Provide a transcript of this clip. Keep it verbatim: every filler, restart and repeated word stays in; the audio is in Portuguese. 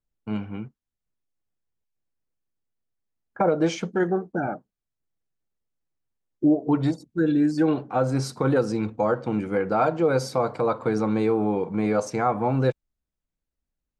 Uhum. Cara, deixa eu te perguntar. O, o Disco Elysium, as escolhas importam de verdade ou é só aquela coisa meio, meio assim, ah, vamos deixar.